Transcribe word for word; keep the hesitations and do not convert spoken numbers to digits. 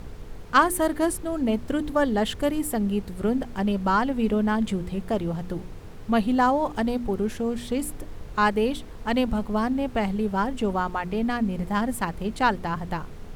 આ સરઘસનું નેતૃત્વ લશ્કરી સંગીત વૃંદ અને બાલવીરોના જૂથે કર્યું હતું. મહિલાઓ અને પુરુષો શિસ્ત, આદેશ અને ભગવાનને પહેલીવાર જોવા માટેના નિર્ધાર સાથે ચાલતા હતા.